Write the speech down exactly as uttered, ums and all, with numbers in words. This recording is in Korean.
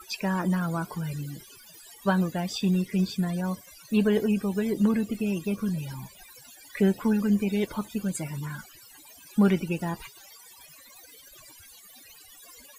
지가 나와 구하니 왕후가 심히 근심하여 입을 의복을 모르드게에게 보내어 그 굵은 배를 벗기고자 하나 모르드게가